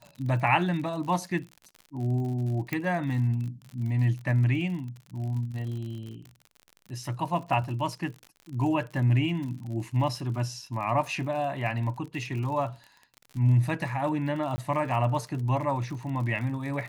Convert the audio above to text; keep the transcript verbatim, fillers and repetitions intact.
بتعلم بقى الباسكت وكده من من التمرين ومن ال- الثقافة بتاعت الباسكت جوه التمرين وفي مصر. بس ما اعرفش بقى، يعني ما كنتش اللي هو منفتح قوي ان انا اتفرج على باسكت بره واشوف هما بيعملوا ايه واحنا